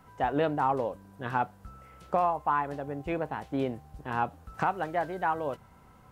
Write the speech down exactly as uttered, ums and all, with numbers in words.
จะเริ่มดาวน์โหลดนะครับก็ไฟล์มันจะเป็นชื่อภาษาจีนนะครับครับหลังจากที่ดาวน์โหลด